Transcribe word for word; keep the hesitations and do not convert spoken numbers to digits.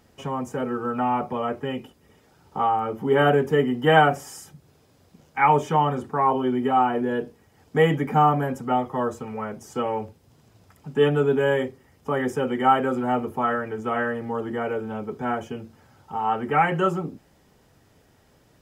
Sean said it or not, but I think uh, if we had to take a guess, Alshon is probably the guy that made the comments about Carson Wentz. So at the end of the day, it's like I said, the guy doesn't have the fire and desire anymore. The guy doesn't have the passion. Uh, the guy doesn't